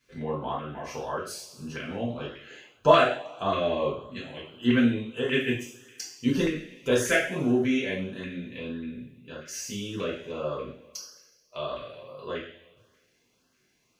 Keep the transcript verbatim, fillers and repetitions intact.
more modern martial arts in general. Like, but uh, you know, like even it, it, it's you can dissect the movie and and and like see like the uh like